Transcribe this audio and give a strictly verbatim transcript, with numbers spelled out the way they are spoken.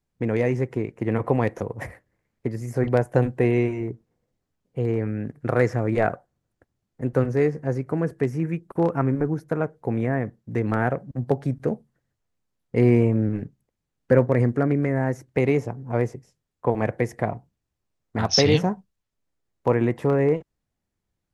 Mi novia dice que, que yo no como de todo, que yo sí soy bastante em, resabiado. Entonces, así como específico, a mí me gusta la comida de, de mar un poquito, em, pero por ejemplo a mí me da es pereza a veces comer pescado. Me ¿Ah, da sí? pereza por el hecho de